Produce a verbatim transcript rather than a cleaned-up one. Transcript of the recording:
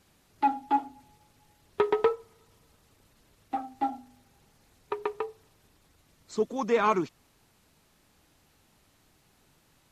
そこである